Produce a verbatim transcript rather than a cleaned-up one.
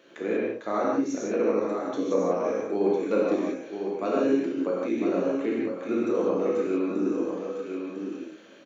காஞ்சி சங்கரவர்மனார் சொந்தமாக ஓர் இடத்தில் பதினெட்டு பட்டியலாளர்கள் கிறிஸ்தவ மதத்திலிருந்து